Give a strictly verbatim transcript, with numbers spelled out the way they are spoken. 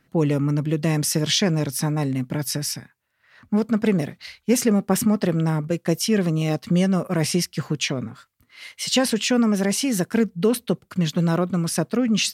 поля мы наблюдаем совершенно иррациональные процессы. Вот, например, если мы посмотрим на бойкотирование и отмену российских ученых. Сейчас ученым из России закрыт доступ к международному сотрудничеству